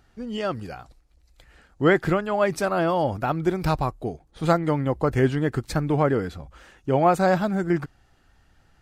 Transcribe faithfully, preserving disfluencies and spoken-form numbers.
이해합니다. 왜 그런 영화 있잖아요. 남들은 다 봤고 수상 경력과 대중의 극찬도 화려해서 영화사의 한 획을